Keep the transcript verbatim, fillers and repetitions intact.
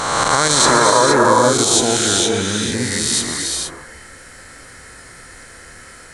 United soldiers in